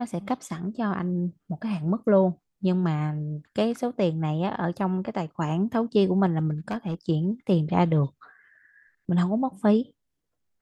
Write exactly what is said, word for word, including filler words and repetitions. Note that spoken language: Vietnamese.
nó sẽ cấp sẵn cho anh một cái hạn mức luôn, nhưng mà cái số tiền này á, ở trong cái tài khoản thấu chi của mình là mình có thể chuyển tiền ra được, mình không có mất phí.